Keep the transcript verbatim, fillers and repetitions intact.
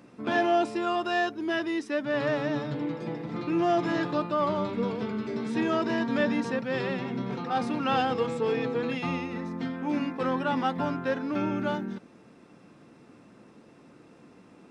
Pero si Odette me dice ven, lo dejo todo. Si Odette me dice ven, a su lado soy feliz. Un programa con ternura